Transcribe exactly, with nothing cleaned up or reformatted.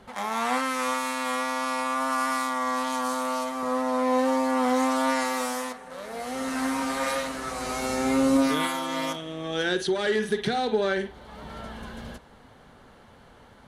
That's why he's the cowboy.